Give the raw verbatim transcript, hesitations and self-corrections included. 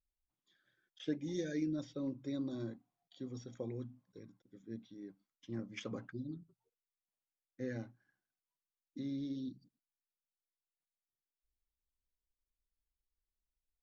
Cheguei aí nessa antena que você falou, é, da T V que tinha vista bacana. É, e